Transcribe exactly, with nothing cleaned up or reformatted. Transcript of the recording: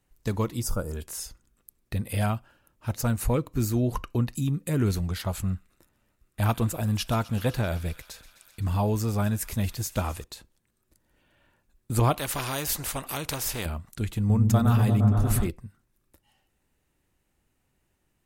der Gott Israels. Denn er hat sein Volk besucht und ihm Erlösung geschaffen. Er hat uns einen starken Retter erweckt, im Hause seines Knechtes David. So hat er verheißen von alters her durch den Mund seiner heiligen Propheten.